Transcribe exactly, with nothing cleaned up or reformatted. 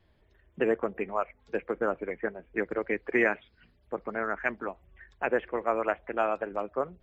debe continuar después de las elecciones. Yo creo que Trias, por poner un ejemplo, ha descolgado la estelada del balcón